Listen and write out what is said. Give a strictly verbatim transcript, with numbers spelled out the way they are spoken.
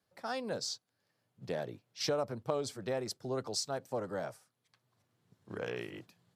kindness. Daddy, shut up and pose for Daddy's political snipe photograph. Right.